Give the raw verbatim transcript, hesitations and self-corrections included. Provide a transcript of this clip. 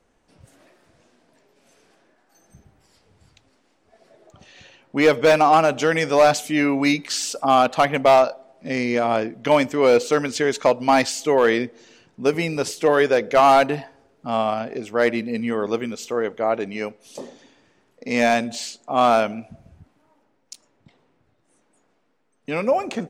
We have been on a journey the last few weeks uh, talking about a uh, going through a sermon series called My Story, living the story that God uh, is writing in you, or living the story of God in you. And, um, you know, no one can